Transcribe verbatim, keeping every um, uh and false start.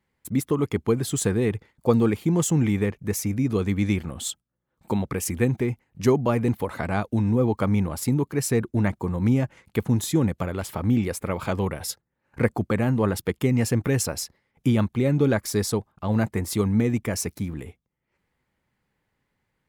¿Has visto lo que puede suceder cuando elegimos un líder decidido a dividirnos? Como presidente, Joe Biden forjará un nuevo camino haciendo crecer una economía que funcione para las familias trabajadoras, recuperando a las pequeñas empresas y ampliando el acceso a una atención médica asequible.